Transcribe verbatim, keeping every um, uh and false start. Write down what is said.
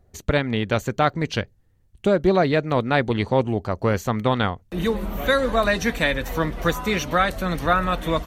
spremni da se takmiče. To je bila jedna od najboljih odluka koje sam doneo. You're very well educated from prestige Brighton grammar to a